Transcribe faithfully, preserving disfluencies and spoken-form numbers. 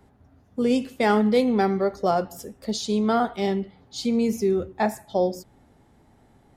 League founding member clubs Kashima and Shimizu S-Pulse.